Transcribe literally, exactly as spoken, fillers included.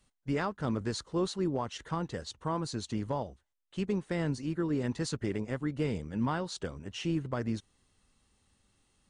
The outcome of this closely watched contest promises to evolve, keeping fans eagerly anticipating every game and milestone achieved by these